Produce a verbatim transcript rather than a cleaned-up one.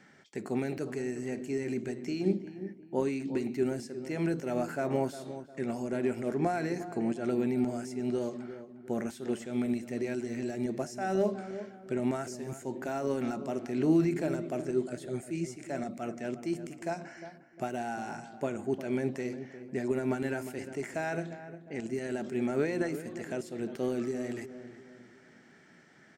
Te comento que desde aquí del IPETIN, hoy veintiuno de septiembre, trabajamos en los horarios normales, como ya lo venimos haciendo por resolución ministerial desde el año pasado, pero más enfocado en la parte lúdica, en la parte de educación física, en la parte artística, para, bueno, justamente de alguna manera festejar el Día de la Primavera y festejar sobre todo el Día del